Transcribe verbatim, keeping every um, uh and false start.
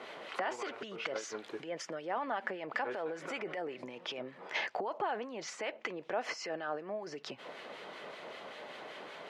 Tas ir Pīters, viens no jaunākajiem kapelas dziga dalībniekiem. Kopā viņi ir septiņi profesionāli mūziķi.